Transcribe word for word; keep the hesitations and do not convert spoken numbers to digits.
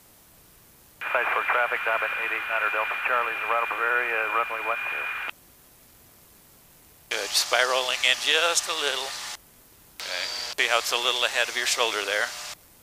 Five for traffic, dive at eight eight nine Delta Charlie's around Bavaria, runway one two. Good, spiraling in just a little. Okay, see how it's a little ahead of your shoulder there.